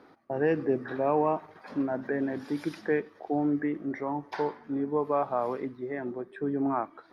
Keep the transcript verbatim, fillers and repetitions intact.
Alain De Brouwer na Bénédicte Kumbi Njonko nibo bahawe igihembo cy'uyu mwaka